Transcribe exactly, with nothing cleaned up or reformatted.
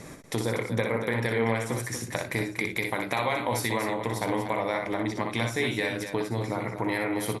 Entonces de, de repente había maestros que, se, que, que, que faltaban o se iban a otro salón para dar la misma clase y ya después nos la reponían a nosotros.